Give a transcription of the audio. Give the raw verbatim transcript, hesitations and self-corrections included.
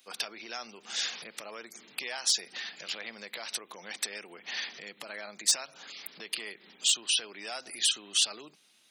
Lo está vigilando eh, para ver qué hace el régimen de Castro con este héroe, eh, para garantizar de que su seguridad y su salud